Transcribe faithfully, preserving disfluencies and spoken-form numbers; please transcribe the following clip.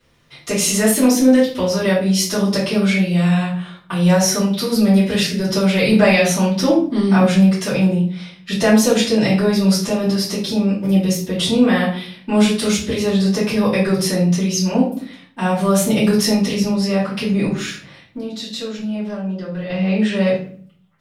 Tak si zase musíme dať pozor, aby z toho takého, že ja a ja som tu, sme neprešli do toho, že iba ja som tu mm. a už nikto iný. Že tam sa už ten egoizmus stáva dosť takým nebezpečným a môže to už prísť až do takého egocentrizmu. A vlastne egocentrizmus je ako keby už niečo, čo už nie je veľmi dobré, hej, že